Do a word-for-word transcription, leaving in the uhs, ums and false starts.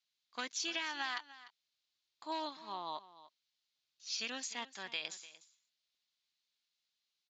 こちらは広報城里です。